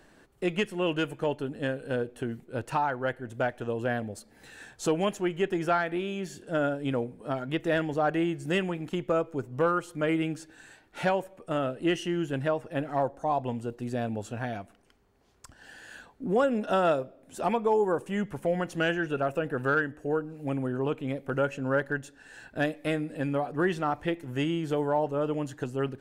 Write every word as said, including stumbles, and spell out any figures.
it gets a little difficult to, uh, to uh, tie records back to those animals. So once we get these I Ds, uh, you know, uh, get the animals' I Ds, then we can keep up with births, matings, health uh, issues, and health and our problems that these animals have. One, uh, I'm going to go over a few performance measures that I think are very important when we're looking at production records, and and, and the reason I pick these over all the other ones is because they're the